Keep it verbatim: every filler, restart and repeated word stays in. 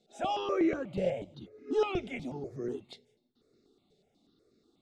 So you're dead. You'll get over it.